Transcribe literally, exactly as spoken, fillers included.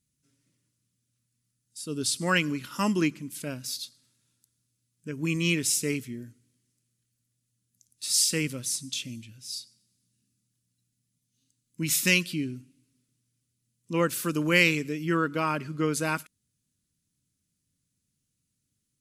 So this morning we humbly confessed that we need a Savior to save us and change us. We thank you, Lord, for the way that you're a God who goes after